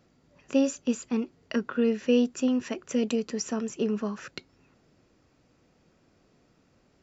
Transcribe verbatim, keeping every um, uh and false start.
This is an aggravating factor due to sums involved.